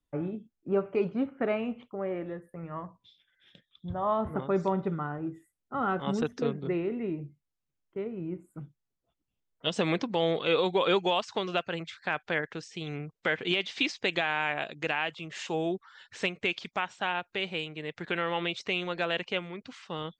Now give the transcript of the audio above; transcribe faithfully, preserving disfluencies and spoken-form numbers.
Aí, e eu fiquei de frente com ele, assim, ó. Nossa, foi Nossa, bom demais. Ah, as nossa, é músicas tudo. dele, que isso. Nossa, é muito bom. Eu, eu, go- eu gosto quando dá pra gente ficar perto, assim, perto. E é difícil pegar grade em show sem ter que passar perrengue, né? Porque normalmente tem uma galera que é muito fã.